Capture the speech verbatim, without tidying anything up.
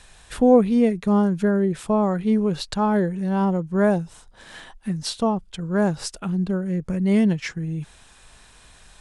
Before he had gone very far, he was tired and out of breath, and stopped to rest under a banana tree.